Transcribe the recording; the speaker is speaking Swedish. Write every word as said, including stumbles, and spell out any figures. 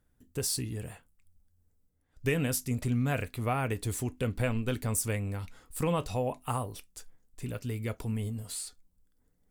dess syre. Det är nästintill märkvärdigt hur fort en pendel kan svänga från att ha allt till att ligga på minus.